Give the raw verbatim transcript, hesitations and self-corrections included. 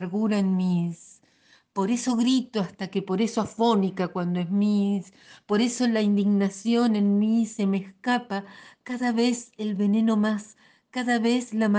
en mis, por eso grito hasta que por eso afónica cuando es mis, por eso la indignación en mí se me escapa, cada vez el veneno más, cada vez la